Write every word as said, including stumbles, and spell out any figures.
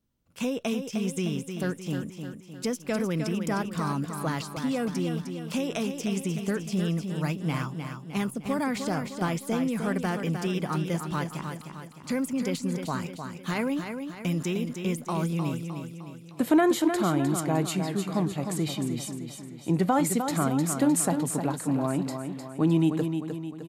K A T Z thirteen. Just go to Indeed.com slash P O D K A T Z thirteen right now and support our show by saying you heard about Indeed on this podcast. Terms and conditions apply. Hiring? Indeed is all you need. The Financial Times guides you through complex issues. In divisive times, don't settle for black and white when you need the